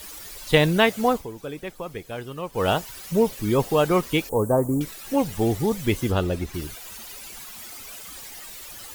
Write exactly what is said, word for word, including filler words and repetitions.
চেন্নাইত মই সৰুকালিতে খোৱা বেকাৰজনৰ পৰা মোৰ প্ৰিয় সোৱাদৰ কেক অৰ্ডাৰ দি মোৰ বহুত বেছি ভাল লাগিছিল।